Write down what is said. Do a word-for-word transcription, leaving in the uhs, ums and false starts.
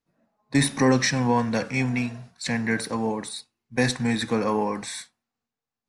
This production won the Evening Standard's Awards Best Musical Awards.